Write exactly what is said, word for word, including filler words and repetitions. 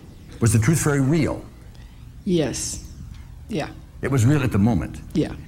Was the truth very real? Yes. Yeah. It was real at the moment? Yeah.